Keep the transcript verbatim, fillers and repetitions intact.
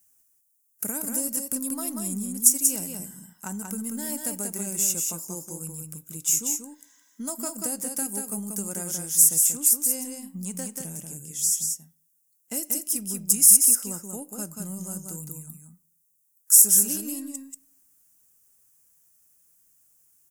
Правда, это понимание нематериально, а напоминает ободряющее похлопывание по плечу, но когда до того кому-то выражаешь сочувствие, не дотрагиваешься. Этакий буддистский хлопок одной ладонью. К сожалению,